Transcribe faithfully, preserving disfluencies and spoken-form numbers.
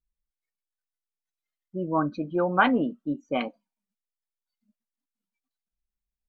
He wanted your money, he said.